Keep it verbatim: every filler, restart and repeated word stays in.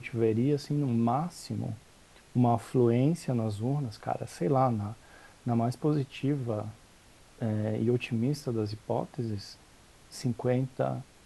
A gente veria, assim, no máximo, uma afluência nas urnas, cara, sei lá, na, na mais positiva é, e otimista das hipóteses, cinquenta